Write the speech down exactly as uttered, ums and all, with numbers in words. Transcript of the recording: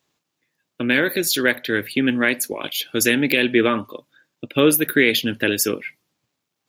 America's director of Human Rights Watch, Jose Miguel Vivanco, opposed the creation of Telesur.